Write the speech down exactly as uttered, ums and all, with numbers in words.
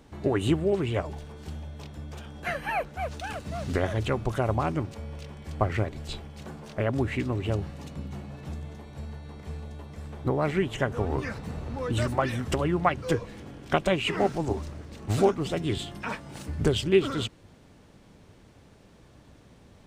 О, его взял. Да я хотел по карманам пожарить. А я мужчину взял. Ну ложись, как его. Ебать, твою мать-то. Катайся по полу. В воду садись. Да слезь ты с...